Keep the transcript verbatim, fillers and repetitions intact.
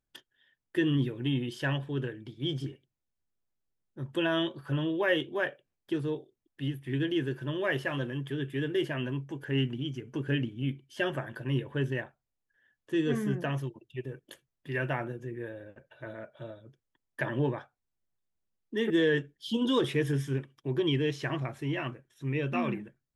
更有利于相互的理解。呃不然可能外外就说，比举个例子，可能外向的人就是觉得内向人不可以理解、不可理喻，相反可能也会这样。这个是当嗯。时我觉得比较大的这个呃呃感悟吧。那个星座确实是我跟你的想法是一样的，是没有道理嗯。的。